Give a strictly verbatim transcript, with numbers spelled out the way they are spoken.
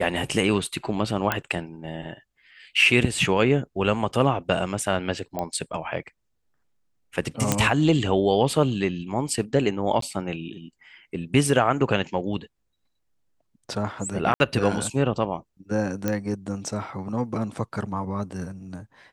يعني هتلاقي وسطكم مثلا واحد كان آه، شرس شويه، ولما طلع بقى مثلا ماسك منصب او حاجه، فتبتدي اه. تحلل هو وصل للمنصب ده لان هو اصلا ال- ال- البذره عنده كانت موجوده. صح، ده فالقعده بتبقى جد. مثمره طبعا. ده ده جدا صح، وبنقعد بقى نفكر مع بعض ان